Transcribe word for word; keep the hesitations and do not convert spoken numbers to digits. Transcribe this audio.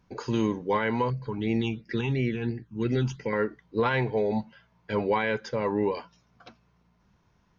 include Waima, Konini, Glen Eden, Woodlands Park, Langholm, and Waiatarua.